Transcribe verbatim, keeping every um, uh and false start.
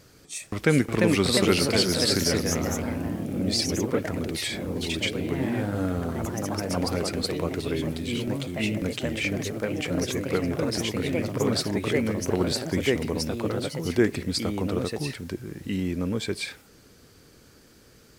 Противник продовжує зосереджувати зусилля на місті Маріуполь, там ідуть вуличні бої, намагаються наступати в районі на Київщині, чинити певні тактичні дії. Збройні сили України проводять стратегічну оборонну операцію. В деяких містах контратакують і наносять